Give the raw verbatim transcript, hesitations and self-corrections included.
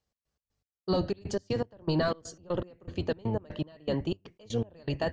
La utilització de terminals i el reaprofitament de maquinari antic és una realitat